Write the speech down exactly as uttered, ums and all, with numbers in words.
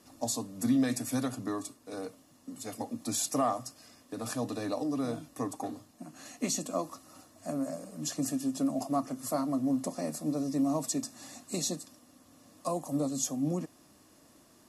Als dat drie meter verder gebeurt, uh, zeg maar op de straat, ja, dan gelden de hele andere ja. protocollen. Ja. Is het ook, uh, misschien vindt u het een ongemakkelijke vraag, maar ik moet het toch even, omdat het in mijn hoofd zit. Is het ook omdat het zo moeilijk